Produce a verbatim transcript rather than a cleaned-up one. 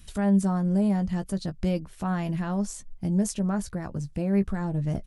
Friends on Land had such a big, fine house, and Mister Muskrat was very proud of it.